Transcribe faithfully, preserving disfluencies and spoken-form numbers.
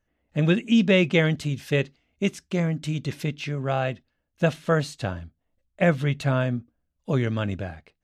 And with eBay Guaranteed Fit, it's guaranteed to fit your ride the first time, every time, or your money back.